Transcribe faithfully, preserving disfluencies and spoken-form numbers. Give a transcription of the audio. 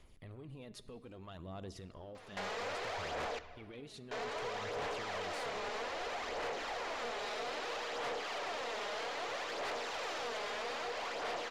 And when he had spoken of my lot as in all things justified, he raised another coin for two also.